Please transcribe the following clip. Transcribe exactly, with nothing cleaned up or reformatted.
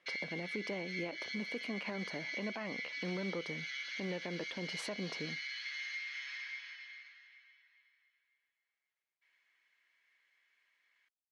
of an everyday yet mythic encounter in a bank in Wimbledon in November twenty seventeen.